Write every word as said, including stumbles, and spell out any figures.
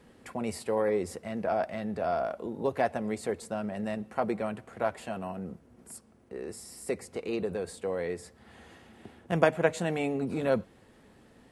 twenty stories and, uh, and uh, look at them, research them, and then probably go into production on six to eight of those stories. And by production, I mean, you know,